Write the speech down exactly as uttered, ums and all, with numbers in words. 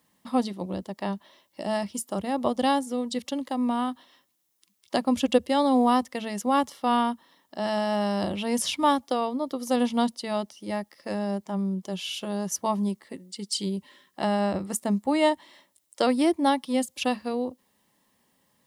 chodzi w ogóle taka e, historia, bo od razu dziewczynka ma taką przyczepioną łatkę, że jest łatwa, e, że jest szmatą, no to w zależności od jak e, tam też e, słownik dzieci e, występuje, to jednak jest przechył